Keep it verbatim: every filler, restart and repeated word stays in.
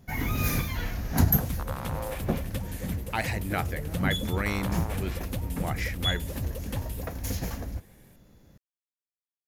I had nothing. My brain was mush. My